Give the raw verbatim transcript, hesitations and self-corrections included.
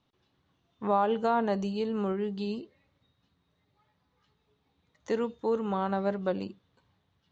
Volga நதியில் முழுகி திருப்பூர் மாணவர் பலி